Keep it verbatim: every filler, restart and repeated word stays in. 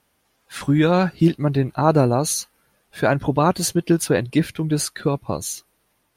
Früher hielt man den Aderlass für ein probates Mittel zur Entgiftung des Körpers.